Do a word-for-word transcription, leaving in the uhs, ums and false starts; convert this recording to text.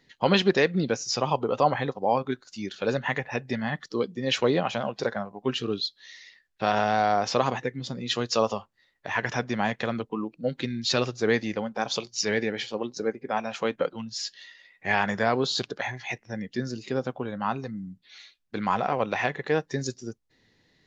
هو مش بيتعبني، بس الصراحه بيبقى طعمه حلو فبقعد اكل كتير، فلازم حاجه تهدي معاك تبقى الدنيا شويه، عشان انا قلت لك انا ما باكلش رز. فصراحه بحتاج مثلا ايه شويه سلطه، حاجه تهدي معايا الكلام ده كله. ممكن سلطه زبادي، لو انت عارف سلطه الزبادي يا باشا، سلطه زبادي كده عليها شويه بقدونس. يعني ده بص بتبقى حاجه في حته تانيه، بتنزل كده تاكل المعلم بالمعلقه ولا حاجه كده، تنزل